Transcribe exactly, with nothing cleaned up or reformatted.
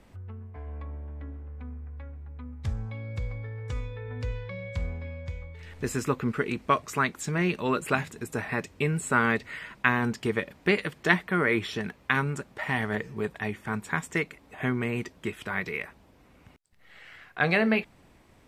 This is looking pretty box-like to me. All that's left is to head inside and give it a bit of decoration and pair it with a fantastic homemade gift idea. I'm going to make